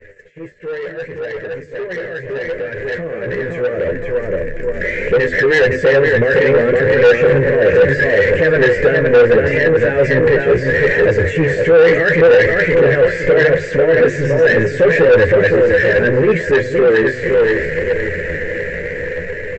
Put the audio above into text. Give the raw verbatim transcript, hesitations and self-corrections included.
History architect, history architect, in Toronto, Toronto. In his career in sales, marketing, entrepreneurship, and politics, Kevin has done more than ten thousand pitches as a chief story architect to help startups, small businesses, and social enterprises unleash their stories.